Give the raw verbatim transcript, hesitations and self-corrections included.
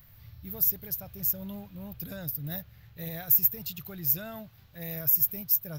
e você prestar atenção no, no trânsito, né? É, assistente de colisão, é, assistente